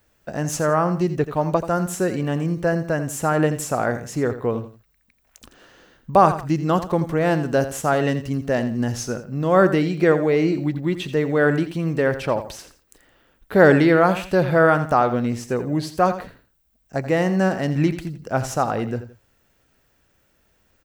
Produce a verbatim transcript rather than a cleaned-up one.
and surrounded the combatants in an intent and silent circle. Buck did not comprehend that silent intentness, nor the eager way with which they were licking their chops. Curly rushed her antagonist, who stuck again and leaped aside.